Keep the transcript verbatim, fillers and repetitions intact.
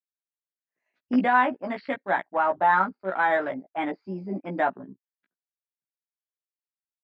He died in a shipwreck while bound for Ireland and a season in Dublin.